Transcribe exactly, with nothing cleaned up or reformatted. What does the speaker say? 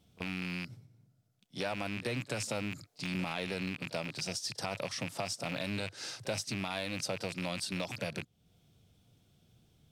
Um, ja, man denkt, dass dann die Meilen, und damit ist das Zitat auch schon fast am Ende, dass die Meilen in zweitausendneunzehn noch mehr